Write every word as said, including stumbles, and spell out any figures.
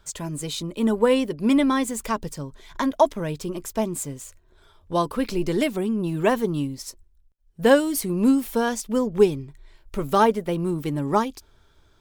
transition in a way that minimises capital and operating expenses, while quickly delivering new revenues. Those who move first will win, provided they move in the right